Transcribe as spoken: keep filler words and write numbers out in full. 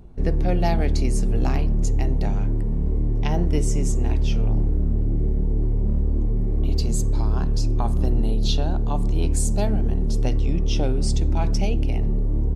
the polarities of light and dark, and this is natural. It is part of the nature of the experiment that you chose to partake in.